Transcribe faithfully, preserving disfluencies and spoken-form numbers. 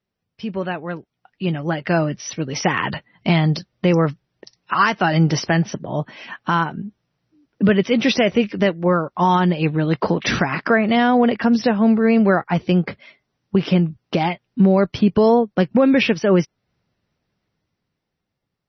people that were, you know, let go, it's really sad. And they were, I thought, indispensable. Um, but it's interesting. I think that we're on a really cool track right now when it comes to homebrewing, where I think we can get more people. Like, membership's always